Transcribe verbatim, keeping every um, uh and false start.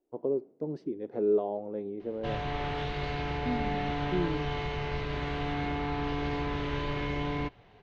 เขาก็ต้องฉีดในแผ่นรองอะไรอย่างงี้ใช่ไหมล่ะอืมอืม